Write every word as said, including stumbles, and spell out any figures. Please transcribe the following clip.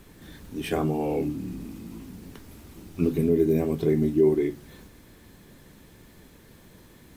diciamo, quello che noi riteniamo tra i migliori